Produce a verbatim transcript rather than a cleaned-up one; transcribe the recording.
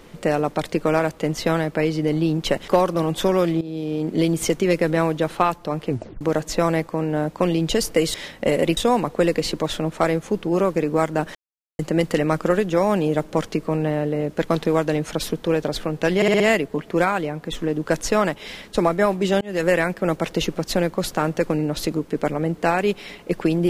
alla particolare attenzione ai paesi dell'I N C E. Ricordo non solo gli, le iniziative che abbiamo già fatto, anche in collaborazione con, con l'I N C E stesso, eh, ma quelle che si possono fare in futuro, che riguarda evidentemente le macroregioni, i rapporti con le, per quanto riguarda le infrastrutture trasfrontaliere, culturali, anche sull'educazione. Insomma, abbiamo bisogno di avere anche una partecipazione costante con i nostri gruppi parlamentari e quindi